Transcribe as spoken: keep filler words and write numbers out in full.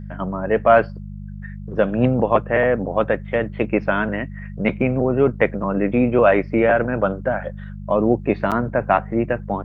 हमारे पास जमीन बहुत है, बहुत अच्छे अच्छे किसान हैं, लेकिन वो जो टेक्नोलॉजी जो आईसीआर में बनता है और वो किसान तक आखिरी तक पहुंच